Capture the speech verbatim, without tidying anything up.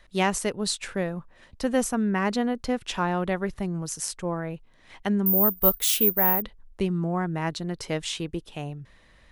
Yes, it was true. To this imaginative child, everything was a story, and the more books she read, the more imaginative she became.